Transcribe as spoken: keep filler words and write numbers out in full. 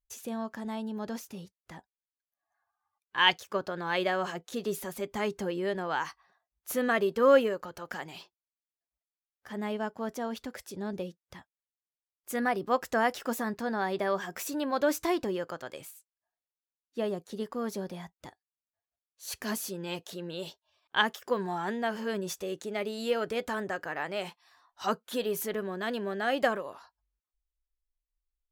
視線を金井に戻していった。明子との間をはっきりさせたいというのは、つまりどういうことかね。金井は紅茶を一口飲んでいった。つまり僕と明子さんとの間を白紙に戻したいということです。やや切り口上であった。しかしね、君、明子もあんな風にしていきなり家を出たんだからね、はっきりするも何もないだろう。